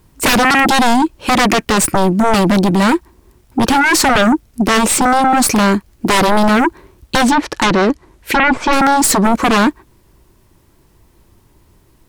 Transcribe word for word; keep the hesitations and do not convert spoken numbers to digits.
जारिमिनगिरि हेरोडोटासनि बुंनाय बादिब्ला बिथाङा समाव दालसिनि मस्ला दारिमिनाव इजिप्ट आरो फिनिशियानि सुबुंफोरा